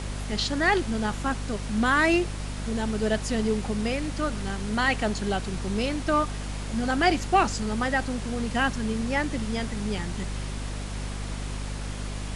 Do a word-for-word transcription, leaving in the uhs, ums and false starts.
E Chanel non ha fatto mai una moderazione di un commento, non ha mai cancellato un commento, non ha mai risposto, non ha mai dato un comunicato, né niente, di niente, di niente.